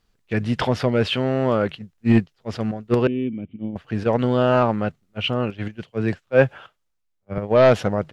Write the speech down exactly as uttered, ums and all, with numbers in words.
qui a dix transformations, euh, qui se transforme en doré, maintenant en freezer noir, ma- machin. J'ai vu deux, trois extraits. Euh, voilà, ça m'intéresse.